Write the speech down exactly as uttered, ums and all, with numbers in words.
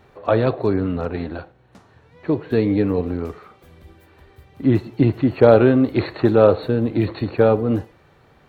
ayak oyunlarıyla çok zengin oluyor. İhtikarın, ihtilasın, irtikabın